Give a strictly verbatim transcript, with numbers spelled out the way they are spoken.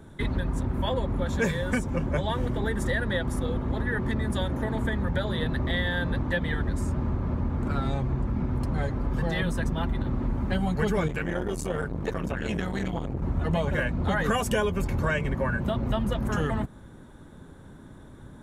Bateman's follow-up question is, along with the latest anime episode, what are your opinions on Chronofane Rebellion and Demiurgus? Um, all right, the Deus Ex Machina. Everyone, which one, Demiurgus or Chronosaga? Either, either one. Or both. Okay. All right. Cross Gallopus crying in the corner. Th thumbs up for Chronofane.